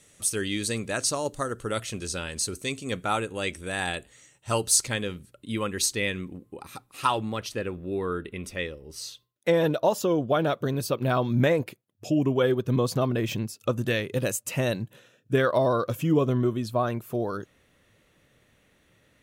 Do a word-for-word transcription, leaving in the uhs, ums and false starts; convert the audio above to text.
they're using, that's all part of production design. So thinking about it like that helps kind of you understand how much that award entails. And also, why not bring this up now? Mank pulled away with the most nominations of the day. It has ten. There are a few other movies vying for